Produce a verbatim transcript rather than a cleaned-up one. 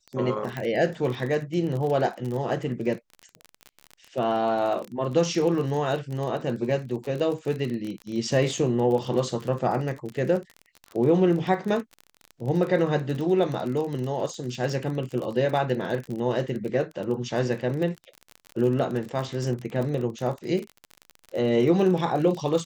من اه. التحقيقات والحاجات دي ان هو لا، ان هو قاتل بجد. فمرضاش يقول له ان هو عارف ان هو قتل بجد وكده، وفضل ي- يسايسه ان هو خلاص هترافع عنك وكده. ويوم المحاكمة وهم كانوا هددوه لما قال لهم ان هو اصلا مش عايز يكمل في القضية بعد ما عرف ان هو قاتل بجد، قال لهم مش عايز اكمل. قالوا له لا ما ينفعش لازم تكمل ومش عارف ايه. آه، يوم المحاكمة قال لهم خلاص